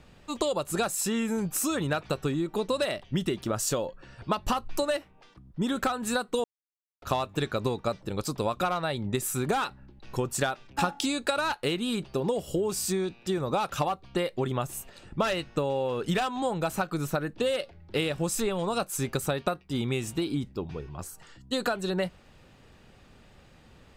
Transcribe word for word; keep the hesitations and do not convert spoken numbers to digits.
討伐がシーズンツーになったということで見ていきましょう。まあ、パッとね、見る感じだと変わってるかどうかっていうのがちょっとわからないんですが、こちら、下級からエリートの報酬っていうのが変わっております。まあ、えっと、いらんもんが削除されて、えー、欲しいものが追加されたっていうイメージでいいと思います。っていう感じでね、